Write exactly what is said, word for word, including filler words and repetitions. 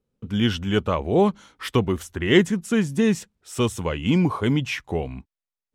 лишь для того, чтобы встретиться здесь со своим хомячком.